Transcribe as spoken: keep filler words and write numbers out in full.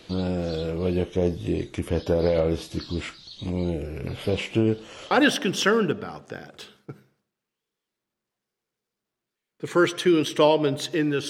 vagyok egy kifejezetten realisztikus festő. God is concerned about that. The first two installments in this